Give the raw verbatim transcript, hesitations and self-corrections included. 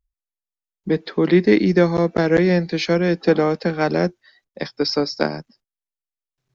به تولید ایدهها برای انتشار اطلاعات غلط اختصاص دهد